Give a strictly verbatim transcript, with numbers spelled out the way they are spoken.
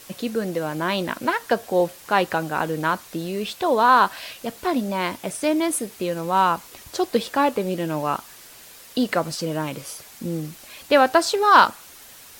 気分ではないな、なんかこう不快感があるなっていう人はやっぱりね エスエヌエス っていうのはちょっと控えてみるのがいいかもしれないです。うん、で私は